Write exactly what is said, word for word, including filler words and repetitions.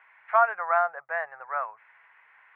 trotted around a bend in the road.